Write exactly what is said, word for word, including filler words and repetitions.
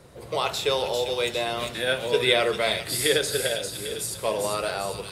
Watch Hill all the way down yeah, to the Outer Banks. Yes, it has. Yes. It's caught a lot of albums.